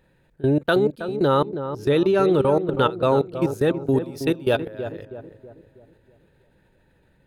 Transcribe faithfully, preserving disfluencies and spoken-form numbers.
टंकी नाम ज़ेलियांगरोंग नागाओं की ज़ेम बोली से लिया गया है।